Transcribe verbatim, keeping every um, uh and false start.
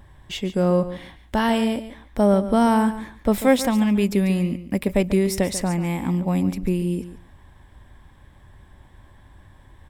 You should go buy it, blah blah blah. But first I'm gonna be doing, like, if I do start selling it, I'm going to be